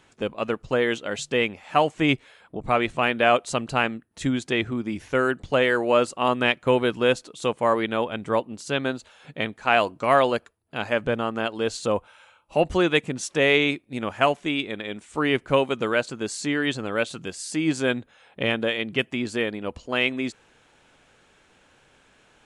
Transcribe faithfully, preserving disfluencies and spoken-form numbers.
The other players are staying healthy. We'll probably find out sometime Tuesday who the third player was on that COVID list. So far we know Andrelton Simmons and Kyle Garlick uh, have been on that list. So hopefully they can stay, you know, healthy and, and free of COVID the rest of this series and the rest of this season and uh, and get these in, you know, playing these